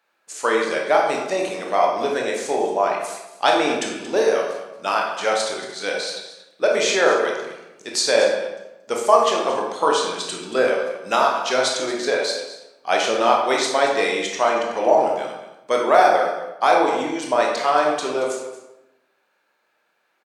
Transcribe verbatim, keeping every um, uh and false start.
phrase that got me thinking about living a full life. I mean to live, not just to exist. Let me share it with you. It said, "The function of a person is to live, not just to exist. I shall not waste my days trying to prolong them, but rather I will use my time to live